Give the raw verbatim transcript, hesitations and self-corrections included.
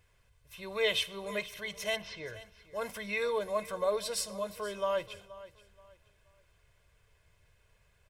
If you wish, we will make three tents here, one for you and one for Moses and one for Elijah.